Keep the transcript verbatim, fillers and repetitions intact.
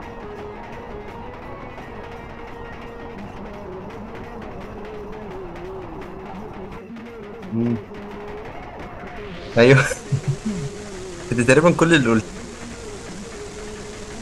مم. ايوه. دي تقريبا كل اللي قلت